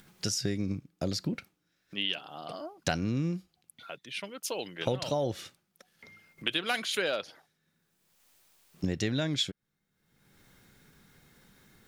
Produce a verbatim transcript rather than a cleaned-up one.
Deswegen alles gut? Ja. Dann hat die schon gezogen, genau. Haut drauf. Mit dem Langschwert. Mit dem Langschwert.